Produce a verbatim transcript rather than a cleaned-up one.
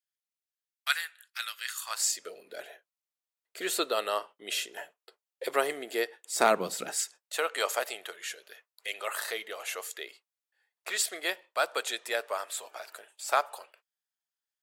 آلن علاقه خاصی به اون داره. کریس و دانا میشینند. ابراهیم میگه سرباز رس، چرا قیافت اینطوری شده؟ انگار خیلی آشفته ای. کریس میگه باید با جدیت با هم صحبت کنیم. صبر کن.